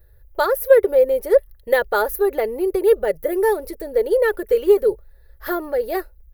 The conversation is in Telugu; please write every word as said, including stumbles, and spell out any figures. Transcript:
పాస్వర్డ్ మేనేజర్ నా పాస్వర్డ్లన్నింటినీ భద్రంగా ఉంచుతుందని నాకు తెలియదు. హమ్మయ్య!